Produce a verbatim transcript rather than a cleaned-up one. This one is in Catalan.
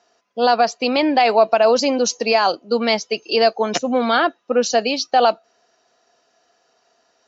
L'abastiment d'aigua per a ús industrial, domèstic i de consum humà procedix de la